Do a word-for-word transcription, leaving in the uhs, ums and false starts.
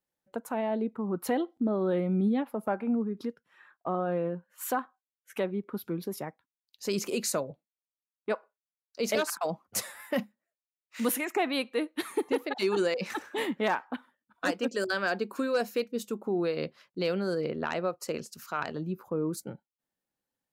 der tager jeg lige på hotel med øh, Mia for fucking uhyggeligt, og øh, så skal vi på spøgelsesjagt. Så I skal ikke sove? Jo. I skal også sove? Måske skal vi ikke det. Det finder I ud af. Ja. Nej, det glæder jeg mig, og det kunne jo være fedt, hvis du kunne øh, lave noget øh, liveoptagelse fra, eller lige prøve sådan.